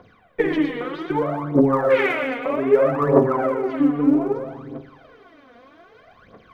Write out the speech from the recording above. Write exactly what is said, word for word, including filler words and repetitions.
Ages first to our world of a young girl running through the woods.